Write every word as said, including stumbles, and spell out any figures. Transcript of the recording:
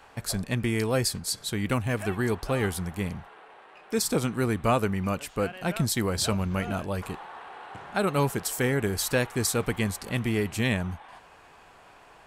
X an N B A license, so you don't have the real players in the game. This doesn't really bother me much, but I can see why someone might not like it. I don't know if it's fair to stack this up against N B A Jam.